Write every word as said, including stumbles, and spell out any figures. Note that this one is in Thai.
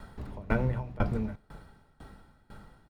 ขอนั่งในห้องแป๊บนึงนะ